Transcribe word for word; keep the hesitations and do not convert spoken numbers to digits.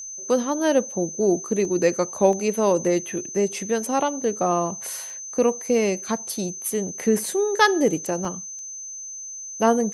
예쁜 하늘을 보고, 그리고 내가 거기서 내 주, 내 주변 사람들과 그렇게 같이 있은 그 순간들 있잖아. 나는